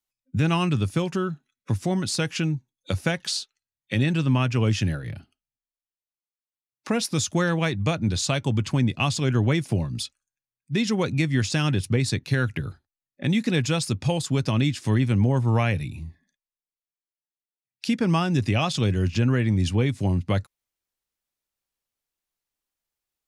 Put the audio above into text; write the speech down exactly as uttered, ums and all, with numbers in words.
Then on to the Filter, Performance section, Effects, and into the Modulation area. Press the square white button to cycle between the oscillator waveforms. These are what give your sound its basic character, and you can adjust the pulse width on each for even more variety. Keep in mind that the oscillator is generating these waveforms by